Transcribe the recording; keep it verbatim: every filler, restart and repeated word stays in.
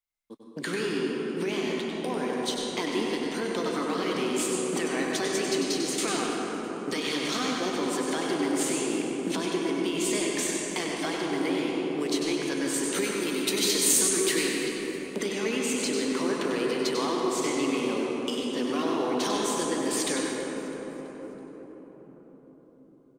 Green, red, orange, and even purple varieties. There are plenty to choose from. They have high levels of vitamin C, vitamin B six, and vitamin A, which make them a supremely nutritious summer treat. They are easy to incorporate into almost any meal. Eat them raw or toss them in the stir.